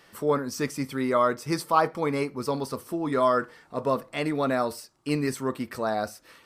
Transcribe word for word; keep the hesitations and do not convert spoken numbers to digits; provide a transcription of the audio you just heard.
four hundred sixty-three yards. His five point eight was almost a full yard above anyone else in this rookie class.